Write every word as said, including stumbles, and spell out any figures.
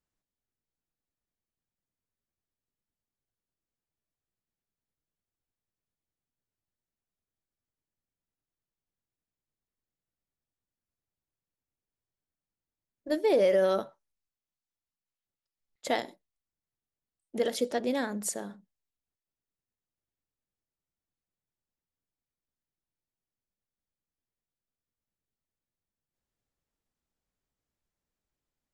Davvero? Cioè, della cittadinanza?